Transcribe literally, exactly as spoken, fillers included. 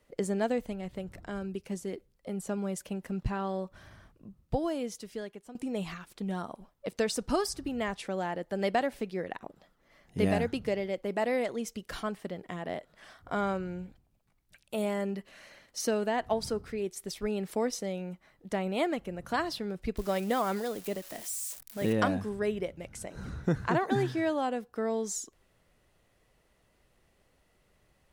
is another thing, I think, um, because it in some ways can compel boys to feel like it's something they have to know. If they're supposed to be natural at it, then they better figure it out. They yeah. better be good at it. They better at least be confident at it. Um, and so that also creates this reinforcing dynamic in the classroom of people going, no, I'm really good at this. Like, yeah. I'm great at mixing. I don't really hear a lot of girls